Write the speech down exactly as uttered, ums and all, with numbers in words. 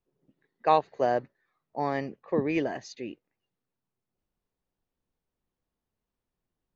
Golf Club on Corella Street.